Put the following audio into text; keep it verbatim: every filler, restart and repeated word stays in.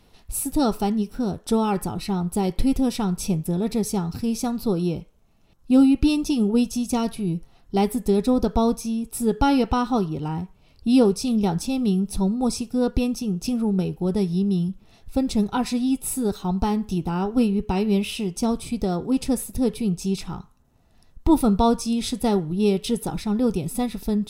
斯特凡尼克周二早上在推特上谴责了这项黑箱作业。由于边境危机加剧，来自德州的包机自八月八号以来，已有近两千名从墨西哥边境进入美国的移民，分成二十一次航班抵达位于白原市郊区的威彻斯特郡机场。部分包机是在午夜至早上六点三十分